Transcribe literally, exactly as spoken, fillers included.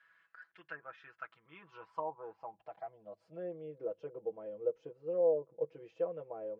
Tutaj właśnie jest taki mit, że sowy są ptakami nocnymi. Dlaczego? Bo mają lepszy wzrok. Oczywiście one mają